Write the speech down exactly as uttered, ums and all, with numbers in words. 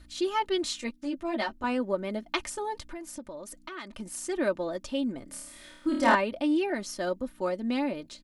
She had been strictly brought up by a woman of excellent principles and considerable attainments, who died a year or so before the marriage.